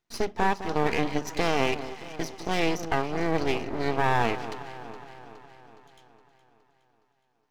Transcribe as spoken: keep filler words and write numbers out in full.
So popular in his day, his plays are rarely revived.